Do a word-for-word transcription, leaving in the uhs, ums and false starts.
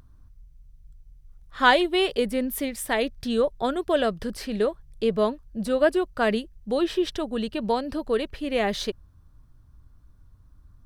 Highway এজেন্সির সাইটটিও অনুপলব্ধ ছিল এবং যোগাযোগকারী বৈশিষ্ট্যগুলিকে বন্ধ করে ফিরে আসে।